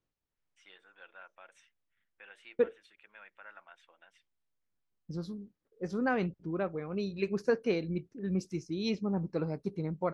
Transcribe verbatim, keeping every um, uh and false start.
Sí, eso es verdad, parce. Pero sí, Pero parce, estoy que me voy para el Amazonas. eso es un- eso es una aventura, weón. Y le gusta que el, mit- el misticismo, la mitología que tienen por